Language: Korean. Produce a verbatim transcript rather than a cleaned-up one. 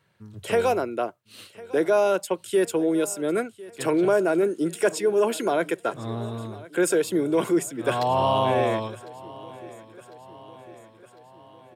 태가 난다. 내가 저 키의 저 몸이었으면은 정말 나는 인기가 지금보다 훨씬 많았겠다. 아... 그래서 열심히 운동하고 있습니다. 아... 네.